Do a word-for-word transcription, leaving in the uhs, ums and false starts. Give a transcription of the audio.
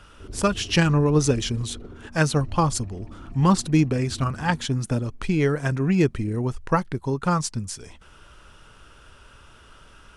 Such generalizations as are possible must be based on actions that appear and reappear with practical constancy.